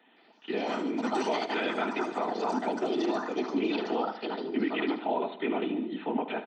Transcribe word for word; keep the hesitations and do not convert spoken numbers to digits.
Det var ett väldigt intressant samtal där vi kom in på hur mycket det mentala spelar in i form av press.